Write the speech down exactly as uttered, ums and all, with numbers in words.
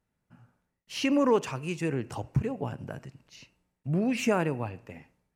힘으로 자기 죄를 덮으려고 한다든지 무시하려고 할 때